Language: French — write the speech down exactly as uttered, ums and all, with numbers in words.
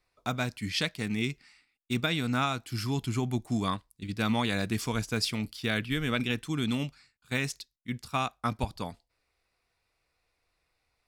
abattus chaque année. Et bah, il y en a toujours, toujours beaucoup. Hein. Évidemment, il y a la déforestation qui a lieu, mais malgré tout, le nombre reste ultra important.